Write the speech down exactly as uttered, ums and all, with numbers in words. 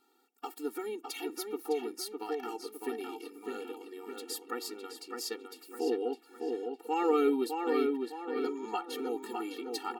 After the very intense very performance by Albert Finney in Murder on the Orient Express in nineteen seventy-four, Poirot was played with a much more comedic touch.